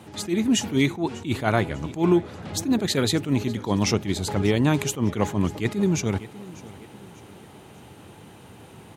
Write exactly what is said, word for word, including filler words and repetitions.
Στη ρύθμιση του ήχου η Χαρά Γιαννοπούλου, στην επεξεργασία των ηχητικών ο Σωτήρης Ασκανδιανιάκης, στο μικρόφωνο και τη δημοσιογραφία.